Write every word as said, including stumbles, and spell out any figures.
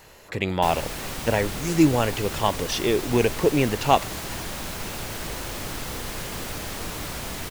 marketing model that I really wanted to accomplish. It would have put me in the top